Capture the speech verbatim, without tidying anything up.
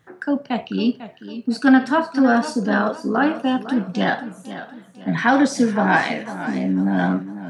Kopecky, who's going to talk to us about life after death and how to survive in uh,